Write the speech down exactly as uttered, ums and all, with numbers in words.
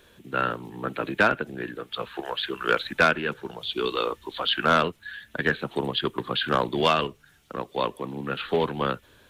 de mentalitat, a nivell doncs, de formació universitària, formació de professional, aquesta formació professional dual, en el qual quan un es forma